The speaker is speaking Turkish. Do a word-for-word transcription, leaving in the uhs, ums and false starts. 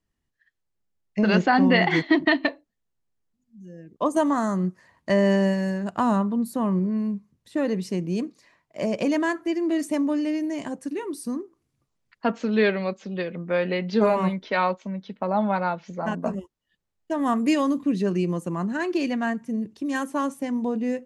Sıra Evet, sende. doğrudur. O zaman eee aa, bunu sor. hmm, Şöyle bir şey diyeyim. E, elementlerin böyle sembollerini hatırlıyor musun? Hatırlıyorum hatırlıyorum. Böyle Tamam. Civan'ınki, Altın'ınki falan var Ha, hafızamda. tamam. Tamam, bir onu kurcalayayım o zaman. Hangi elementin kimyasal sembolü